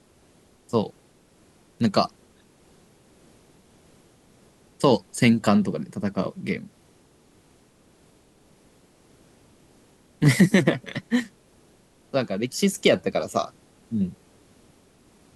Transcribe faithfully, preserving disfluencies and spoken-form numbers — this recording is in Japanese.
そう。なんか、そう、戦艦とかで戦うゲーム。なんか歴史好きやったからさ。うん。